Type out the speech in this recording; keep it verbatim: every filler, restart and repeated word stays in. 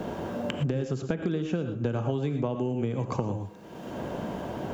There is speculation that a housing bubble may occur.